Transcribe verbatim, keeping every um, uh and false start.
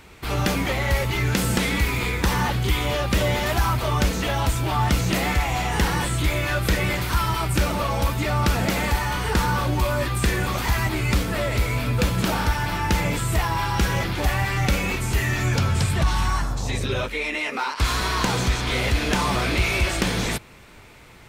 Looking in my eyes, she's getting on her knees.